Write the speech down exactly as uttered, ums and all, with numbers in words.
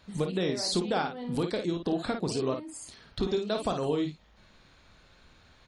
vấn đề súng đạn với các yếu tố khác của dự luật. Thủ tướng đã phản hồi